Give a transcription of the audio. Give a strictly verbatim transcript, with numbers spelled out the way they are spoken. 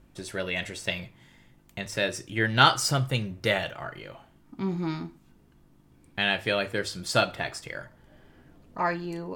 which is really interesting, and says, "You're not something dead, are you?" Mm-hmm. And I feel like there's some subtext here. Are you